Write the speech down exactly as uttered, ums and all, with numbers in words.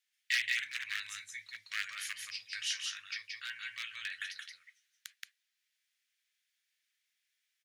È il primo romanzo in cui compare il famoso personaggio Hannibal Lecter.